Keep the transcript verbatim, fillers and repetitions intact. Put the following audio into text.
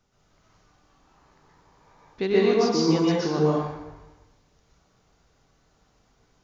перевод с немецкого